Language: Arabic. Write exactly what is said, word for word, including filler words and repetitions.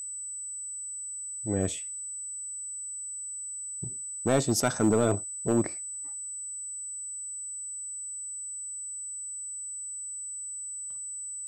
ماشي. ماشي نسخن دماغنا، قول.